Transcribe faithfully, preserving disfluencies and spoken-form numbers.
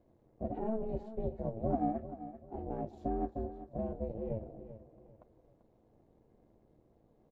But only speak a word, and my servant will be healed.